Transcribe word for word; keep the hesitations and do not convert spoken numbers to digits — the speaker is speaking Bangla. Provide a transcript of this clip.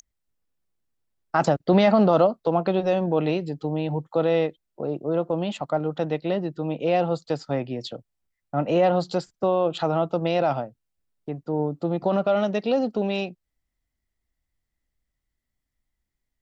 আচ্ছা, তুমি এখন ধরো, তোমাকে যদি আমি বলি যে তুমি হুট করে ওই ওই রকমই সকালে উঠে দেখলে যে তুমি এয়ার হোস্টেস হয়ে গিয়েছো। কারণ এয়ার হোস্টেস তো সাধারণত মেয়েরা হয়, কিন্তু তুমি কোনো কারণে দেখলে যে তুমি